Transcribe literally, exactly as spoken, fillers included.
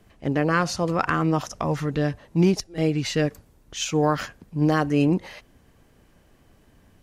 En daarnaast hadden we aandacht over de niet-medische zorg nadien.